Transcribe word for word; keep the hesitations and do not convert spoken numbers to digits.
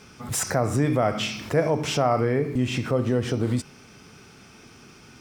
wskazywać te obszary, jeśli chodzi o środowisko